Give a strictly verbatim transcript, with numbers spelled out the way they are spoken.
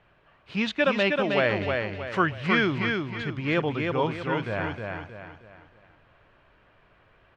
He's going to make a way, way for you, you to be able to, to, go, through, through that. that.